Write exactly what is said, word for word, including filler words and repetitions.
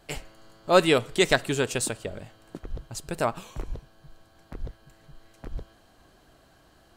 eh. Oddio, chi è che ha chiuso l'accesso a chiave? Aspetta, ma